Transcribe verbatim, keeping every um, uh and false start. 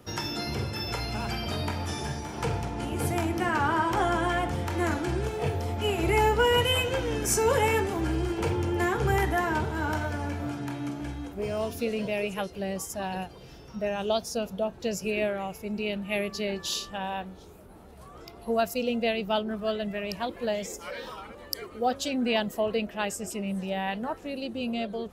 We're all feeling very helpless. Uh, there are lots of doctors here of Indian heritage um, who are feeling very vulnerable and very helpless, watching the unfolding crisis in India and not really being able